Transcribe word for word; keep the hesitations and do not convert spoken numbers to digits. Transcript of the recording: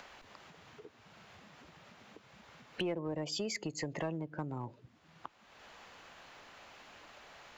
Первый российский центральный канал.